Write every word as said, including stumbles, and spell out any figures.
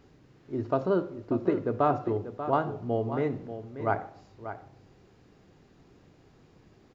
It's faster to take the bus to One Moulmein Rise.